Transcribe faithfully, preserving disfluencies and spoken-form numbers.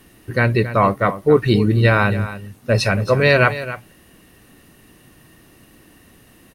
คือการติดต่อกับพูดผีวิญญาณแต่ฉันก็ไม่ได้รับ